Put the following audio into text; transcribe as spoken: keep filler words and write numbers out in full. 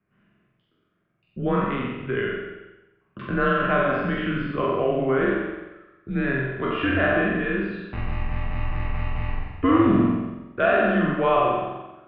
one eighth there. And then I'm going to have this, make sure this is up all the way. And then what should happen is, boom, that is your wobble.